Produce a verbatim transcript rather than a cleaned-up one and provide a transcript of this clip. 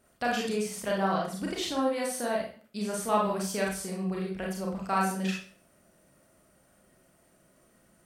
Также Дейзи страдала от избыточного веса, из-за слабого сердца ему были противопоказаны